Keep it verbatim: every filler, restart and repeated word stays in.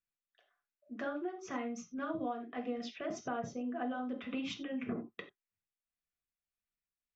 Government signs now warn against trespassing along the traditional route.